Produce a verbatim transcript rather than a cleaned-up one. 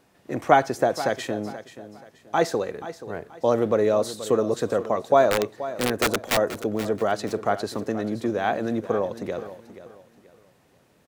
in practice that section isolated, right. while everybody else sort of looks at their part quietly. And if there's a part, if the winds or brass needs to practice something, then you do that, and then you put it all together.